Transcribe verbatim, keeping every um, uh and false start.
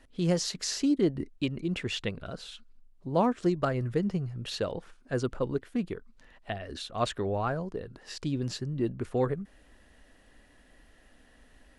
He has succeeded in interesting us largely by inventing himself as a public figure, as Oscar Wilde and Stevenson did before him.